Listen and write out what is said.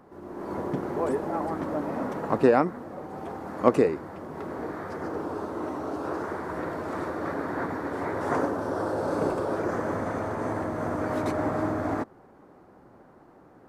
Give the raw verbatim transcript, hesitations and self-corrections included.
Boy, isn't that one funny? Okay, I'm... Okay.